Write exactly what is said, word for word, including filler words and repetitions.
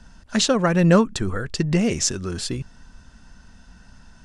"I shall write a note to her to-day," said Lucy.